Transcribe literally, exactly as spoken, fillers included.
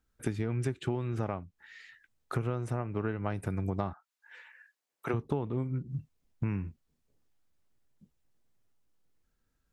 뜻이 음색 좋은 사람, 그런 사람 노래를 많이 듣는구나. 그리고 또, 음, 음,